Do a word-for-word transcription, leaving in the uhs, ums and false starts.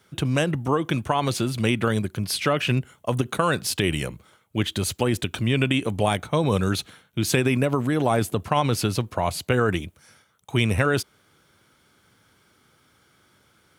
to mend broken promises made during the construction of the current stadium, which displaced a community of black homeowners who say they never realized the promises of prosperity. Queen Harris